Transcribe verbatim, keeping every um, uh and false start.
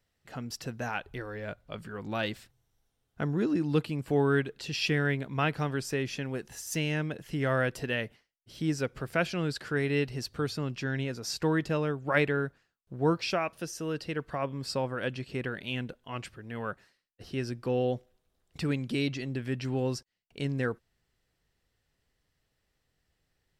comes to that area of your life. I'm really looking forward to sharing my conversation with Sam Thiara today. He's a professional who's created his personal journey as a storyteller, writer, workshop facilitator, problem solver, educator, and entrepreneur. He has a goal to engage individuals in their